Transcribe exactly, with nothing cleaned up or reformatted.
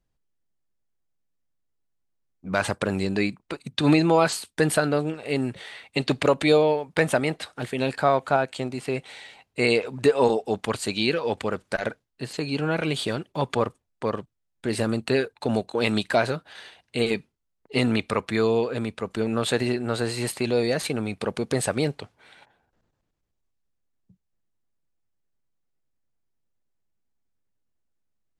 Vas aprendiendo y, p- y tú mismo vas pensando en, en, en tu propio pensamiento. Al fin y al cabo, cada quien dice, eh, de- o, o por seguir o por optar es seguir una religión o por, por precisamente como co- en mi caso, eh, en mi propio, en mi propio, no sé, si- no sé si estilo de vida, sino mi propio pensamiento.